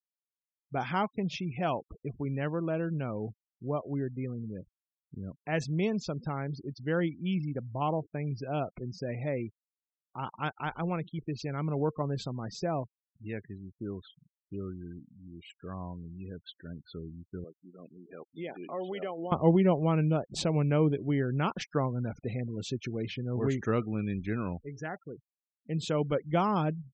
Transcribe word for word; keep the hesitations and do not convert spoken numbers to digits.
But how can she help if we never let her know what we are dealing with? You know, as men, sometimes it's very easy to bottle things up and say, "Hey, I I, I want to keep this in. I'm going to work on this on myself." Yeah, because you feel feel you're you're strong and you have strength, so you feel like you don't need help. Yeah, or we don't want or we don't want to let someone know that we are not strong enough to handle a situation, or we're we, struggling in general. Exactly. And so, but God